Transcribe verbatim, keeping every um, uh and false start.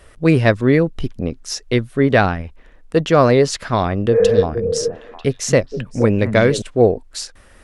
We have real picnics every day, the jolliest kind of times, except when the ghost walks.